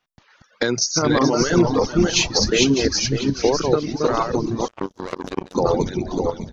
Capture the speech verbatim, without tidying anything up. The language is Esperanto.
En sama momento ŝi signifis fortan fraron por la venkovo.